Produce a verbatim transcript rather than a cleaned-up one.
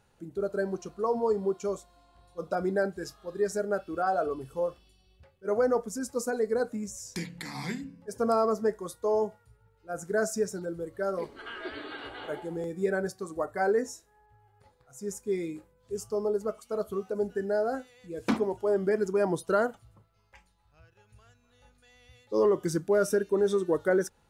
pintura trae mucho plomo y muchos contaminantes. Podría ser natural a lo mejor. Pero bueno, pues esto sale gratis. ¿Te cae? Esto nada más me costó las gracias en el mercado para que me dieran estos guacales. Así es que esto no les va a costar absolutamente nada. Y aquí, como pueden ver, les voy a mostrar todo lo que se puede hacer con esos guacales.